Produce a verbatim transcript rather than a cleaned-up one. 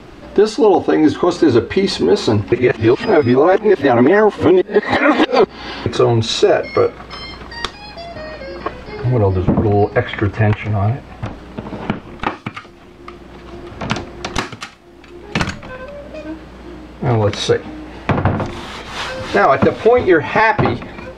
This little thing is because there's a piece missing. Its own set, but what I'll do is put a little extra tension on it. Now let's see. Now at the point you're happy